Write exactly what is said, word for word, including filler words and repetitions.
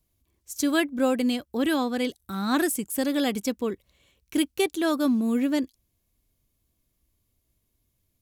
Stuart ബ്രോഡിനെ ഒരു ഓവറിൽ ആറ് സിക്സറുകൾ അടിച്ചപ്പോൾ ക്രിക്കറ്റ് ലോകം മുഴുവൻ